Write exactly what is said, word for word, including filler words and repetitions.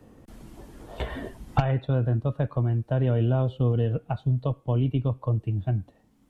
Ha hecho desde entonces comentarios aislados sobre asuntos políticos contingentes.